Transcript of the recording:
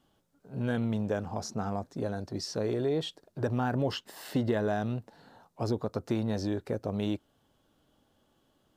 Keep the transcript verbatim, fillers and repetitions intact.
Nem minden használat jelent visszaélést, de már most figyelem azokat a tényezőket, amik